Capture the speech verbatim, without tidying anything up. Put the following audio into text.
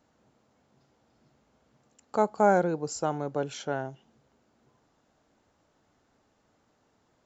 какая рыба самая большая